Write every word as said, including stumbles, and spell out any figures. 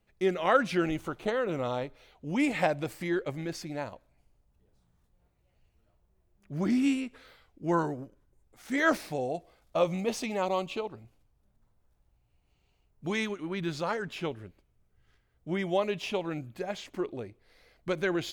In our journey for Karen and I, we had the fear of missing out. We were fearful of missing out on children. We, we desired children. We wanted children desperately. But there was